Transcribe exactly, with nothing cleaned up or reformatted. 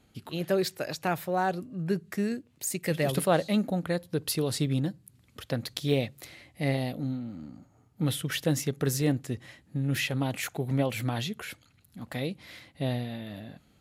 E, então está, está a falar de que psicadélicos? Estou a falar em concreto da psilocibina, portanto, que é, é um, uma substância presente nos chamados cogumelos mágicos, ok? Uh,